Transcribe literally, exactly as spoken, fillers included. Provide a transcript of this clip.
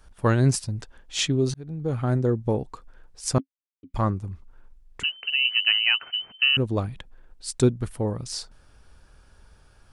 For an instant, she was hidden behind their bulk. Sun upon them. A of light stood before us.